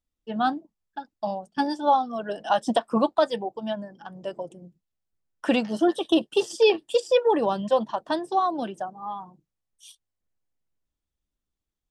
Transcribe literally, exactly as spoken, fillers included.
하지만 타- 어, 탄수화물은 아 진짜 그것까지 먹으면은 안 되거든. 그리고 솔직히 피시 피시볼이 완전 다 탄수화물이잖아.